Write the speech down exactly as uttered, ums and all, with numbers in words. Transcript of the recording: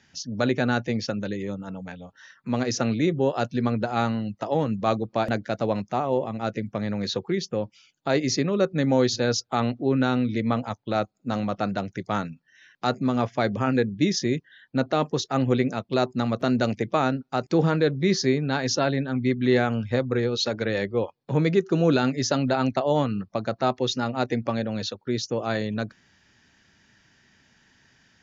Balikan natin sandali yon, ano Melo. Mga isang libo at limang daang taon bago pa nagkatawang tao ang ating Panginoong Hesukristo ay isinulat ni Moises ang unang limang aklat ng Matandang Tipan. At mga five hundred B C natapos ang huling aklat ng Matandang Tipan at two hundred B C na isalin ang Bibliang Hebreo sa Griego. Humigit kumulang isang daang taon pagkatapos na ang ating Panginoong Hesukristo ay nag